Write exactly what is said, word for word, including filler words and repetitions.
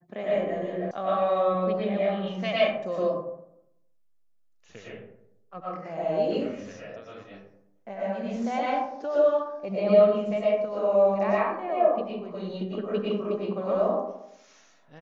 Predator. Oh, quindi è un insetto. Sì. Ok. È un insetto, sì. È un insetto ed è un insetto grande o piccolo, piccolo, piccolo, piccolo?